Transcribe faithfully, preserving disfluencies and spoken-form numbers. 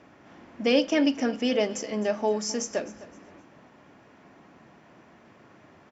They can be confident in the whole system.